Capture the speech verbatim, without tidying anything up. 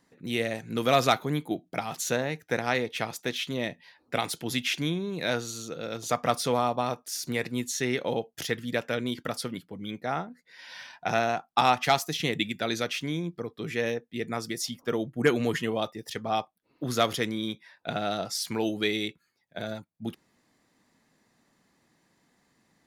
je novela zákoníku práce, která je částečně transpoziční, z, zapracovávat směrnici o předvídatelných pracovních podmínkách a částečně je digitalizační, protože jedna z věcí, kterou bude umožňovat, je třeba uzavření uh, smlouvy uh, buď